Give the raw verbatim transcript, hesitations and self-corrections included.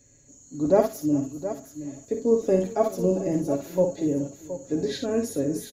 Good afternoon. Good afternoon. People think afternoon ends at four p m The dictionary says